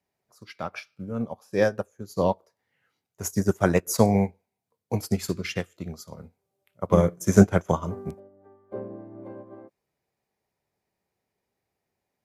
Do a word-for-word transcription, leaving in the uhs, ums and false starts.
so stark spüren, auch sehr dafür sorgt, dass diese Verletzungen uns nicht so beschäftigen sollen. Aber sie sind halt vorhanden.